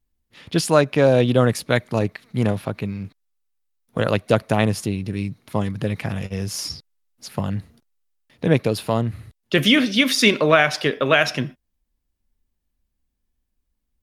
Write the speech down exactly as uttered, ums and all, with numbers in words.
Just like uh, you don't expect like you know fucking what like Duck Dynasty to be funny, but then it kind of is. It's fun. They make those fun. Have you you've seen Alaska Alaskan